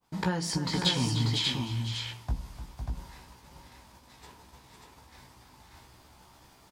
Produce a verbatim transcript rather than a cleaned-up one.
Person to change.